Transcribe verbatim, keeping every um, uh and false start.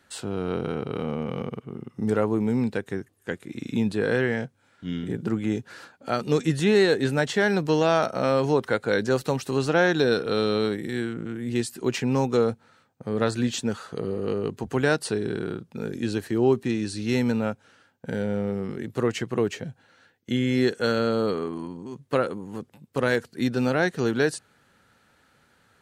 с э, мировым именем, так как Indie Area mm. и другие. А, ну, идея изначально была а, вот какая. Дело в том, что в Израиле а, есть очень много различных а, популяций из Эфиопии, из Йемена а, и прочее, прочее. И а, про, вот, проект Идена Райкела является